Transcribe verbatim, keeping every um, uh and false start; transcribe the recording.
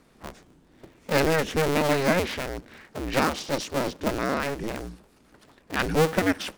In his humiliation, justice was denied him. And who can explain